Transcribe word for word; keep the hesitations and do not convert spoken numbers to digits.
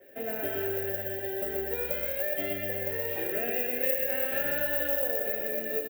She ran me out in the